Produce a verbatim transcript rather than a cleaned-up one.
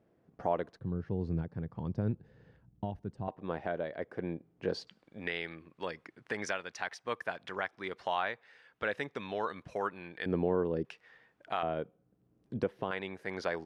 product commercials and that kind of content. Off the top of my head, I, I couldn't just name like things out of the textbook that directly apply. But I think the more important and the more like uh, defining things I